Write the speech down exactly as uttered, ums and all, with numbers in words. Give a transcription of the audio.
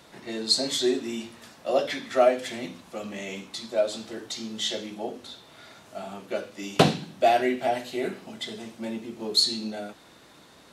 is essentially the electric drivetrain from a two thousand thirteen Chevy Volt. Uh, I've got the battery pack here, which I think many people have seen uh,